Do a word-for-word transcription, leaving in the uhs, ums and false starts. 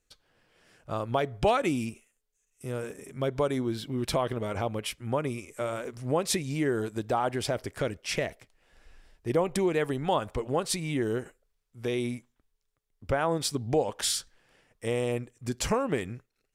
Uh, my buddy, you know, my buddy was, we were talking about how much money, uh, once a year, the Dodgers have to cut a check. They don't do it every month, but once a year, they balance the books and determine